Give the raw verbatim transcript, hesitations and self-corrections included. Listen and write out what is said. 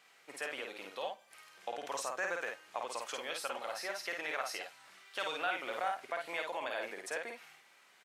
η τσέπη για το κινητό, όπου προστατεύεται από τις αυξομοιώσεις θερμοκρασίας και την υγρασία. Και από την άλλη πλευρά υπάρχει μια ακόμα μεγαλύτερη τσέπη,